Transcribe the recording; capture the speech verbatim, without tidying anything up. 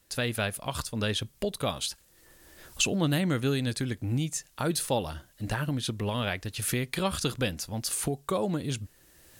tweehonderdachtenvijftig van deze podcast. Als ondernemer wil je natuurlijk niet uitvallen. En daarom is het belangrijk dat je veerkrachtig bent. Want voorkomen is